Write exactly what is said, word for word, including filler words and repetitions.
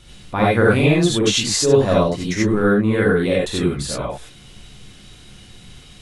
By her hands, which she still held, he drew her nearer yet to himself.